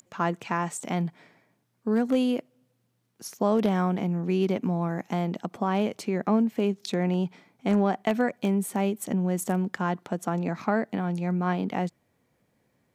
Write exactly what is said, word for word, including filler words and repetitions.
podcast and really slow down and read it more and apply it to your own faith journey and whatever insights and wisdom God puts on your heart and on your mind as